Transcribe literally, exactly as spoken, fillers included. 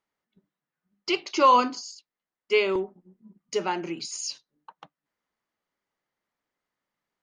Dic Jones, Duw, Dyfan Rees.